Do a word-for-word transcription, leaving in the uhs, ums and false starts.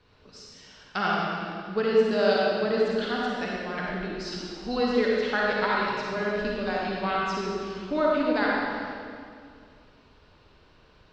Um, what is the what is the content that you want to produce? Who is your target audience? What are people that you want to, who are people that